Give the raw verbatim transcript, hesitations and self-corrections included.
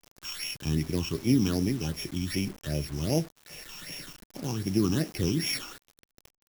And you can also email me. That's easy as well. All I can do in that case